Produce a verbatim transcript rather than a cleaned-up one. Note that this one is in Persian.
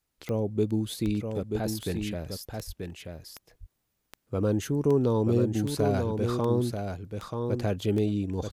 را ببوسید و پس بنشست پس بنشست و منشور و نامه بوسهل بخواند و ترجمه یی